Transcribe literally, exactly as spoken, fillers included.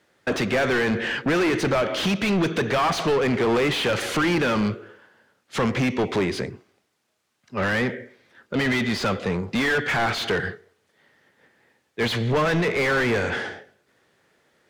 together. And really it's about keeping with the gospel in Galatia, freedom from people pleasing. All right? Let me read you something. Dear pastor, there's one area